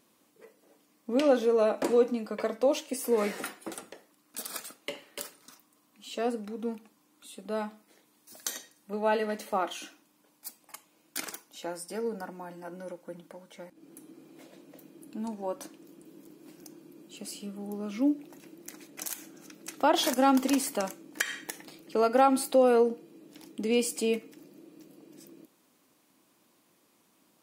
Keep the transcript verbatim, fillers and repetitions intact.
Выложила плотненько картошки слой. Сейчас буду сюда вываливать фарш. Сейчас сделаю нормально, одной рукой не получается. Ну вот. Сейчас я его уложу. Фарша грамм триста. Килограмм стоил двести.